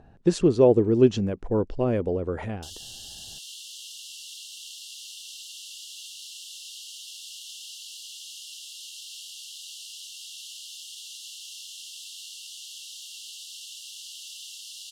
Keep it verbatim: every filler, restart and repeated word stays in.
This was all the religion that poor Pliable ever had.